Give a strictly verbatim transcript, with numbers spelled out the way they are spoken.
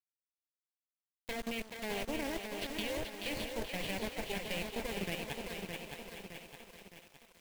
Però mentre elabora la qüestió és colpejada per la llengua del rei.